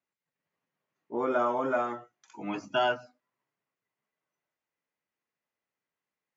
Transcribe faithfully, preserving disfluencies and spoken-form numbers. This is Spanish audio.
Hola, hola, ¿cómo estás?